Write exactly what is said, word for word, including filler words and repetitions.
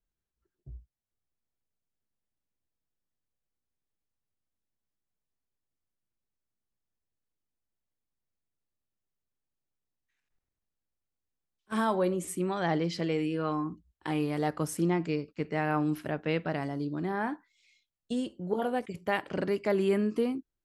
Ah, buenísimo, dale, ya le digo ahí a la cocina que, que te haga un frappé para la limonada. Y guarda que está recaliente